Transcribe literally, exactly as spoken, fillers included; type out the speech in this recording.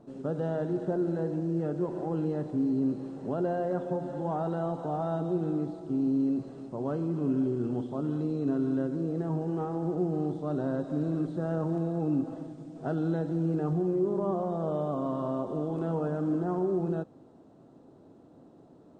فذلك الذي يدع اليتيم ولا يحض على طعام المسكين فويل للمصلين الذين هم عن صلاتهم ساهون الذين هم يراءون ويمنعون